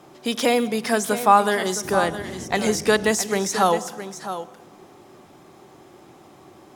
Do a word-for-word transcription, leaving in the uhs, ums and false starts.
He came because the Father is good, and his goodness brings hope.